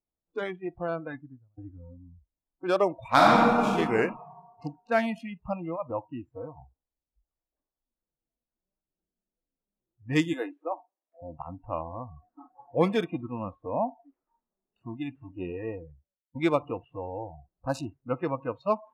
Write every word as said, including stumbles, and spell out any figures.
국장이 수입한다 이렇게 되잖아요, 지금. 그래서 여러분, 광주시액을 국장이 수입하는 경우가 몇 개 있어요? 네 개가 있어? 어, 많다. 언제 이렇게 늘어났어? 두 개, 두 개. 두 개밖에 없어. 다시, 몇 개밖에 없어?